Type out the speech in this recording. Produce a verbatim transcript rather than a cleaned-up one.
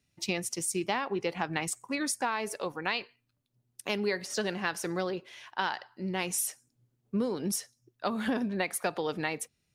a chance to see that. We did have nice clear skies overnight, and we are still going to have some really uh, nice moons over the next couple of nights.